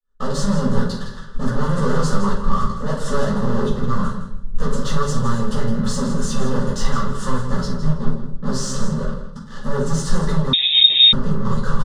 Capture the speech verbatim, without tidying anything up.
I decided that, with whatever else I might want, that flag will always be gone. But the chance of my getting yourself the surrender of the town of five thousand people was slender. And at this token, you're in my car.